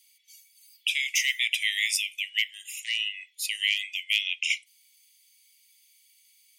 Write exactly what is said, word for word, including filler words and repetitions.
Two tributaries of the river Frome surround the village.